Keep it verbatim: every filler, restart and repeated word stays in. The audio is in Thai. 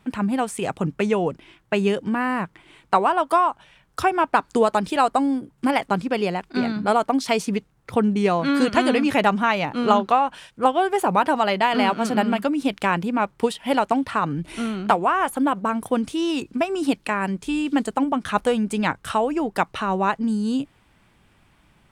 มันทำให้เราเสียผลประโยชน์ไปเยอะมากแต่ว่าเราก็ค่อยมาปรับตัวตอนที่เราต้องนั่นแหละตอนที่ไปเรียนแลกเปลี่ยนแล้วเราต้องใช้ชีวิตคนเดียวคือถ้าเกิดไม่มีใครทำให้อ่ะเราก็เราก็ไม่สามารถทำอะไรได้แล้วเพราะฉะนั้นมันก็มีเหตุการณ์ที่มาพุชให้เราต้องทำแต่ว่าสำหรับบางคนที่ไม่มีเหตุการณ์ที่มันจะต้องบังคับตัวเองจริงๆอ่ะเขาอยู่กับภาวะนี้